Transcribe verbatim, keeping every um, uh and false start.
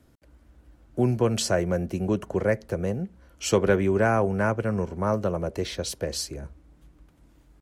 Un bonsai mantingut correctament sobreviurà a un arbre normal de la mateixa espècie.